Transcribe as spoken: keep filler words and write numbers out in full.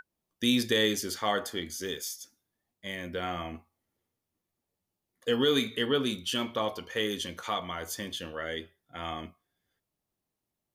these days is hard to exist. And um, it really, it really jumped off the page and caught my attention, right? Um,